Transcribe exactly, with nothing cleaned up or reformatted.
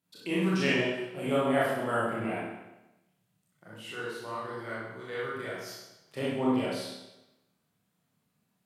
in Virginia, a young African-American man? I'm sure it's longer than I would ever guess. Take one guess.